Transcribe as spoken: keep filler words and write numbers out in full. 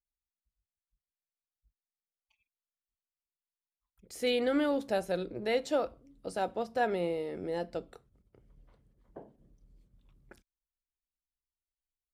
Sí, no me gusta hacer. De hecho, o sea, posta me, me da toque.